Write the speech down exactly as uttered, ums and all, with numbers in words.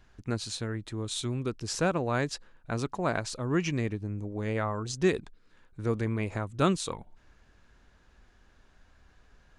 It's necessary to assume that the satellites as a class originated in the way ours did, though they may have done so.